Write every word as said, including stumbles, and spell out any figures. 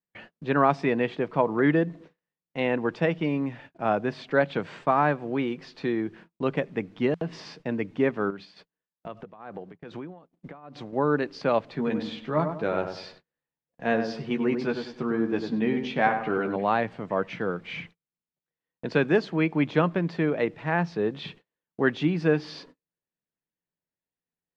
generosity initiative called Rooted, and we're taking uh, this stretch of five weeks to look at the gifts and the givers of the Bible, because we want God's Word itself to instruct us as He leads us through this new chapter in the life of our church. And so this week we jump into a passage where Jesus